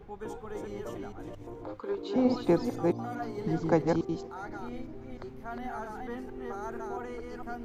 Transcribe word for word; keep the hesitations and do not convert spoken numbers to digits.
প্রবেশ করে গিয়েছিলাম। আপনারা এখানে আসবেন, তারপরে এখান